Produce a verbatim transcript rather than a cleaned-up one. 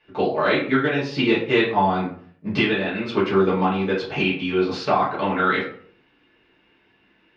Goal, right? You're going to see a hit on dividends, which are the money that's paid to you as a stock owner if